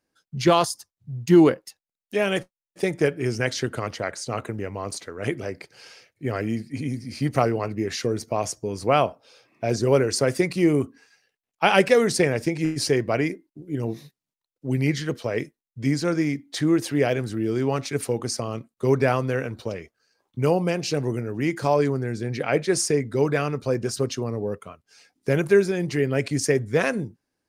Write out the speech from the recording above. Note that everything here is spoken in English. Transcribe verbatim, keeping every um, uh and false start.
Just do it. Yeah, and I think that his next year contract's not going to be a monster, right? Like, you know, he, he, he probably wanted to be as short as possible as well as Yoder. So I think you, I, I get what you're saying. I think you say, buddy, you know, we need you to play. These are the two or three items we really want you to focus on. Go down there and play. No mention of we're going to recall you when there's injury. I just say go down and play. This is what you want to work on. Then if there's an injury, and like you say, then